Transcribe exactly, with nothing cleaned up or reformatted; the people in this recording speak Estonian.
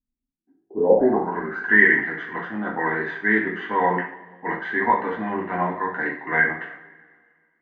Kui abiloa registreerimiseks oleks mõne poole ees veel üks saal, oleks see juhataja sõnul täna ka käiku läinud.